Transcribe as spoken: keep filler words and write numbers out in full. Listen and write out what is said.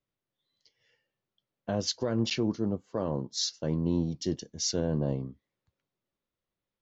As grandchildren of France, they needed a surname.